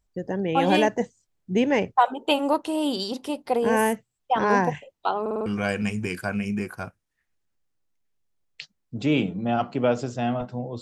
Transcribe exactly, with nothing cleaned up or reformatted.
Yo también. Y ojalá Oye, te... Dime. ya me tengo que ir, ¿qué crees? Ay, Que ando un ay, poco ocupado. रहा है, नहीं देखा नहीं देखा। जी, मैं आपकी बात से सहमत हूँ।